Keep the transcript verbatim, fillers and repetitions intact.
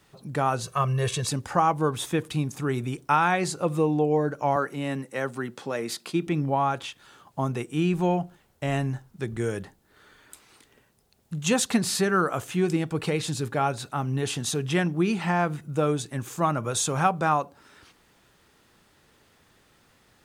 God's omniscience. In Proverbs fifteen three, the eyes of the Lord are in every place, keeping watch on the evil and the good. Just consider a few of the implications of God's omniscience. So, Jen, we have those in front of us. So how about